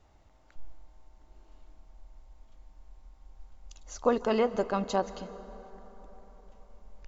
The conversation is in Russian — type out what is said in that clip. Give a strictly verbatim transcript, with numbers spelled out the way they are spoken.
сколько лет до камчатки